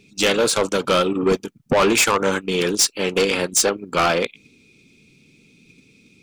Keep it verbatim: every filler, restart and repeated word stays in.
jealous of the girl with polish on her nails and a handsome guy